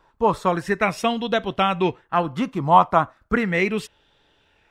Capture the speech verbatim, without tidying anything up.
por solicitação do deputado Aldique Mota, primeiros.